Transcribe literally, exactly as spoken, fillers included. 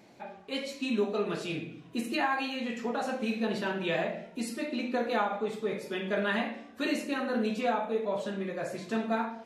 H की local machine, इसके आगे ये जो छोटा सा तीर का निशान दिया है इस पे क्लिक करके आपको इसको एक्सपेंड करना है। फिर इसके अंदर नीचे आपको एक ऑप्शन मिलेगा सिस्टम का,